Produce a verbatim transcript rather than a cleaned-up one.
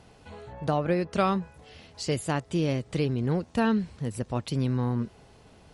Dobro jutro, šest sati je tri minuta, započinjemo